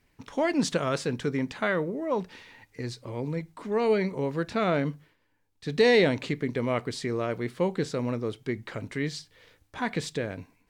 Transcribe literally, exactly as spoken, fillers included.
importance to us and to the entire world is only growing over time. Today on Keeping Democracy Alive, we focus on one of those big countries, Pakistan.